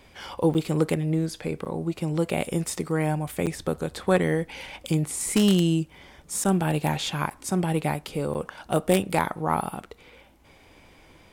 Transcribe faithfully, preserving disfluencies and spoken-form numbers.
or we can look at a newspaper, or we can look at Instagram or Facebook or Twitter and see somebody got shot, somebody got killed, a bank got robbed.